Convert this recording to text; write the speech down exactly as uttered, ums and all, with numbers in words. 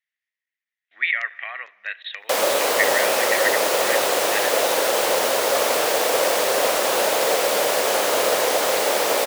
We are part of that soul, so we really recognize that.